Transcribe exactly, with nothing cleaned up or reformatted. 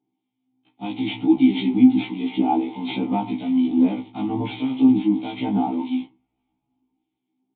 Altri studi eseguiti sulle fiale conservate da Miller hanno mostrato risultati analoghi.